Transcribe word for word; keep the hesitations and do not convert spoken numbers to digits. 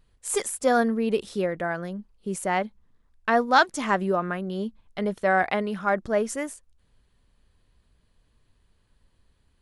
"Sit still and read it here, darling," he said. "I love to have you on my knee, and if there are any hard places,